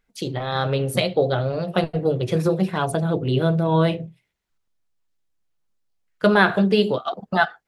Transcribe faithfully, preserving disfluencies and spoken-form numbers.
Chỉ là mình sẽ cố gắng khoanh vùng cái chân dung khách hàng sao cho hợp lý hơn thôi. Cơ mà công ty của ông ạ,